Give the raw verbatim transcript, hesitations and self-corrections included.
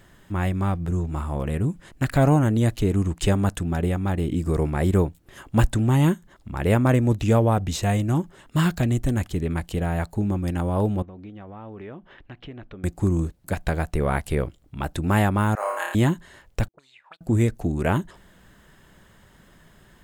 maĩ ma blue mahoreru na karonania kĩruru kĩa matu marĩa marĩ igũrũ mairũ. Matu maya marĩa marĩ mũthia wa mbica ĩno mahakanĩte na kĩrĩma kĩraya kuma mwena wa ũmotho nginya wa ũrĩo na kĩna tũmĩkuru gatagatĩ wakĩo. Matu maya maronania ta hakuhĩ kura